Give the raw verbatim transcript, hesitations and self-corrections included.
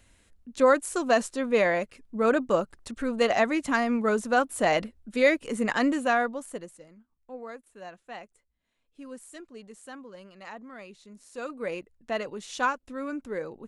George Sylvester Viereck wrote a book to prove that every time Roosevelt said, "Viereck is an undesirable citizen," or words to that effect, he was simply dissembling an admiration so great that it was shot through and through